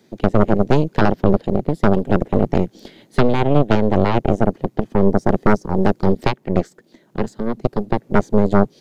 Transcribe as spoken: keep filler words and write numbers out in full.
कैसे दिखाई देते हैं, कलरफुल दिखाई देते हैं, सेवन कलर दिखाई देते हैं। Similarly when the light is reflected from the surface of the compact disc, और साथ ही कॉम्पैक्ट डिस्क में जो